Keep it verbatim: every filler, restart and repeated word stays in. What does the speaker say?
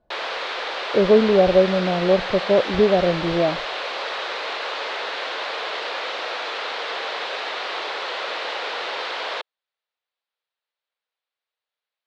Egoiliar baimena lortzeko hirugarren bidea.